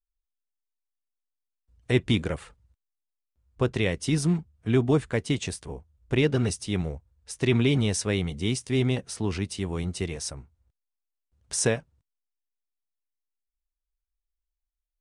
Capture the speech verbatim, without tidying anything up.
Эпиграф. Патриотизм, любовь к Отечеству, преданность ему, стремление своими действиями служить его интересам. Все.